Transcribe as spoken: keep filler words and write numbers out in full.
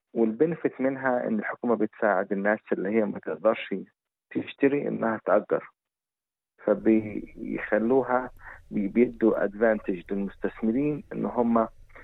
والبنفت منها إن الحكومة بتساعد الناس اللي هي ما تقدرش تشتري إنها تأجر، فبيخلوها بيدوا أدفانتج للمستثمرين إن هم